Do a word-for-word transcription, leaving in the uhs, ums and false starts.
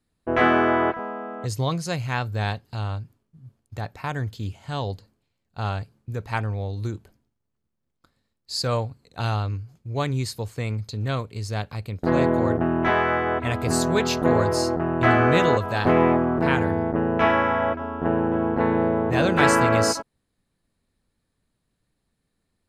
As long as I have that, uh, that pattern key held, uh, the pattern will loop. So um, one useful thing to note is that I can play a chord and I can switch chords in the middle of that pattern. The other nice thing is